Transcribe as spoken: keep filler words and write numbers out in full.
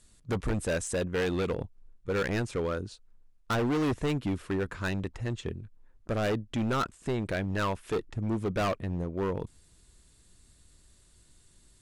The princess said very little, but her answer was, "I really thank you for your kind attention, but I do not think I am now fit to move about in the world."